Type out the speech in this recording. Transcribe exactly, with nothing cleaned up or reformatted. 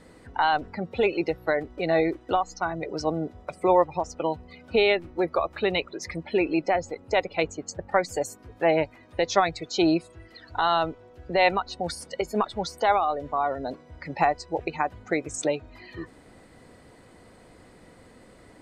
Um, completely different. You know, last time it was on a floor of a hospital. Here we've got a clinic that's completely de dedicated to the process that they're, they're trying to achieve. Um, they're much more, it's a much more sterile environment compared to what we had previously.